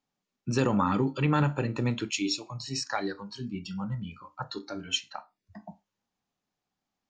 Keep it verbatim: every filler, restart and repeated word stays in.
Zeromaru rimane apparentemente ucciso quando si scaglia contro il Digimon nemico a tutta velocità.